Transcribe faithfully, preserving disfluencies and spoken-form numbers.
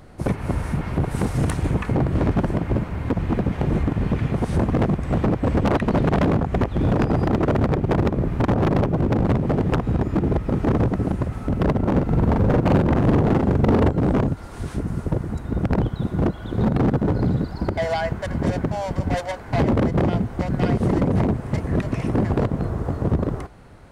Runway one five,